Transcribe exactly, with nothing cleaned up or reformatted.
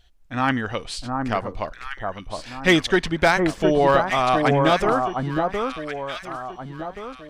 And I'm your host, I'm Calvin, your host Park. Calvin Park. Hey, it's great to be back hey, for, uh, back for another, uh, another, for, uh, another